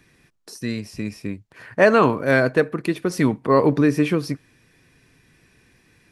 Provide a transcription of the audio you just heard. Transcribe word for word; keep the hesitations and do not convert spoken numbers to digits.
Sim, sim, sim. É, não, é, até porque, tipo assim, o, Pro- o PlayStation cinco